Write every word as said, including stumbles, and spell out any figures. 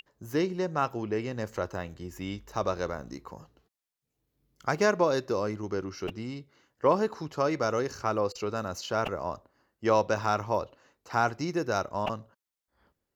ذیل مقوله نفرت انگیزی طبقه بندی کن. اگر با ادعایی روبرو شدی، راه کوتاهی برای خلاص شدن از شر آن یا به هر حال تردید در آن